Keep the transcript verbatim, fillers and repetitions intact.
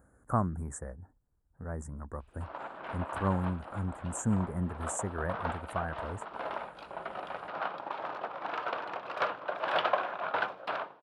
"Come," he said, rising abruptly, and throwing the unconsumed end of his cigarette into the fireplace.